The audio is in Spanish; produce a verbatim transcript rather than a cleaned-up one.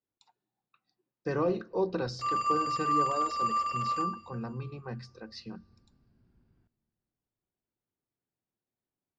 Pero hay otras que pueden ser llevadas a la extinción con la mínima extracción.